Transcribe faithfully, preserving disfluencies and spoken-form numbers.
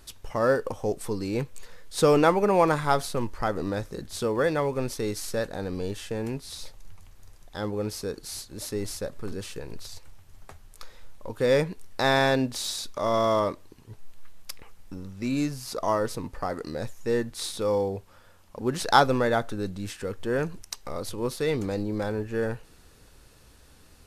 part, hopefully. So now we're going to want to have some private methods. So right now we're going to say set animations, and we're going to set, say set positions. Okay, and uh, these are some private methods, so we'll just add them right after the destructor. Uh, so we'll say menu manager,